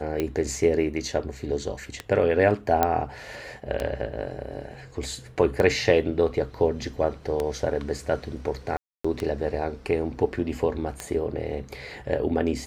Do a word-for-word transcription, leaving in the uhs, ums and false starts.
i pensieri, diciamo, filosofici, però in realtà eh, col, poi crescendo ti accorgi quanto sarebbe stato importante, utile avere anche un po' più di formazione eh, umanistica.